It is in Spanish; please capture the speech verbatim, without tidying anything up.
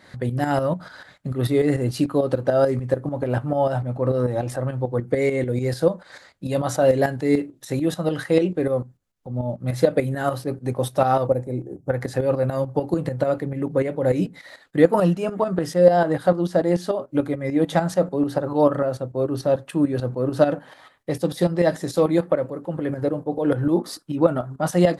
peinado. Inclusive desde chico trataba de imitar como que las modas, me acuerdo de alzarme un poco el pelo y eso. Y ya más adelante seguí usando el gel, pero como me hacía peinados de, de costado para que, para que se vea ordenado un poco, intentaba que mi look vaya por ahí. Pero ya con el tiempo empecé a dejar de usar eso, lo que me dio chance a poder usar gorras, a poder usar chullos, a poder usar esta opción de accesorios para poder complementar un poco los looks. Y bueno, más allá